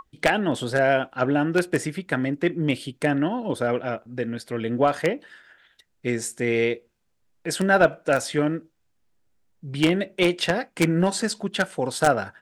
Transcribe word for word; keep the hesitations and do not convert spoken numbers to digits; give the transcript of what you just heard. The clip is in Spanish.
mexicanos, o sea, hablando específicamente mexicano, o sea, a- de nuestro lenguaje, este, es una adaptación bien hecha que no se escucha forzada.